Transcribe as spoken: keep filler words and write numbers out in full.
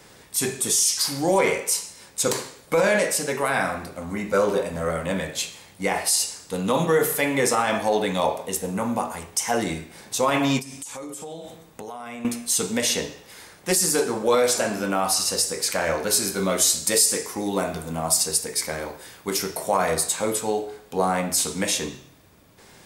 to destroy it, to burn it to the ground and rebuild it in their own image. Yes, the number of fingers I am holding up is the number I tell you. So I need total blind submission. This is at the worst end of the narcissistic scale. This is the most sadistic, cruel end of the narcissistic scale, which requires total blind submission.